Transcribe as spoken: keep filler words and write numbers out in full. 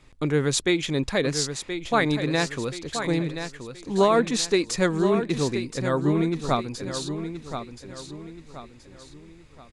Under Vespasian and Titus, Pliny the naturalist exclaimed, "Large estates have ruined Italy and are ruining the provinces."